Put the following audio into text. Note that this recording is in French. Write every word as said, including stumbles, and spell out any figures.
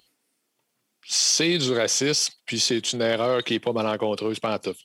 c'est du racisme, puis c'est une erreur qui n'est pas malencontreuse pantoute.